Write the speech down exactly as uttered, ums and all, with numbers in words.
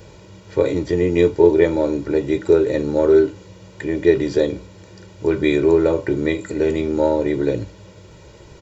For instance, new programs on pedagogical and moral curricular design will be rolled out to make learning more relevant.